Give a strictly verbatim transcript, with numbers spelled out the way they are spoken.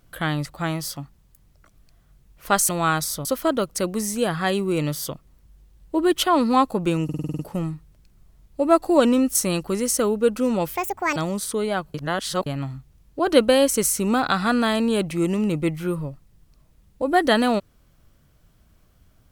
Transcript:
kran kwan so. Fasten wa so. So fa Doctor Buzia highway no so. Wobetwa wo ho akɔbenkum. Wobɛkɔ onim ten kozi sɛ wobedrum of na wo so ya akɔdahye no. Wo de bɛyɛ sesima ahanan ne aduonum ne beduru hɔ. Wobɛdane wo